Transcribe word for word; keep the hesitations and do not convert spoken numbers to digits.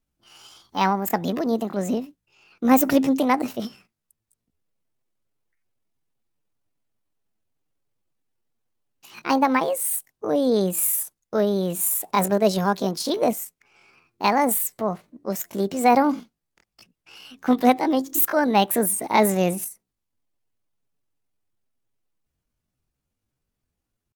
É uma música bem bonita, inclusive. Mas o clipe não tem nada a ver. Ainda mais os, os, as bandas de rock antigas, elas, pô, os clipes eram completamente desconexos às vezes.